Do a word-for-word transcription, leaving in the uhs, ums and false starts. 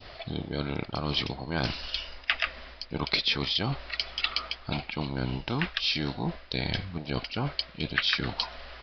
이 면을 나눠지고 보면 이렇게 지워지죠. 한쪽 면도 지우고, 네, 문제없죠. 얘도 지우고.